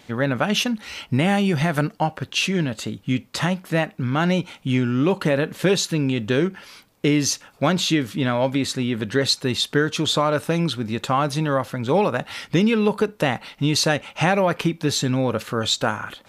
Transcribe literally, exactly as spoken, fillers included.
your renovation. Now you have an opportunity. You take that money, you look at it. First thing you do is once you've, you know, obviously you've addressed the spiritual side of things with your tithes and your offerings, all of that, then you look at that and you say, how do I keep this in order for a start?